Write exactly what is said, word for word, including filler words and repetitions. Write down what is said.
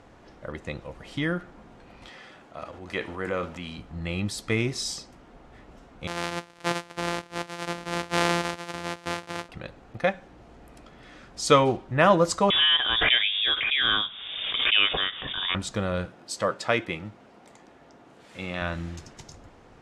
everything over here. Uh, we'll get rid of the namespace. And commit. Okay. So now let's go. I'm just gonna start typing, and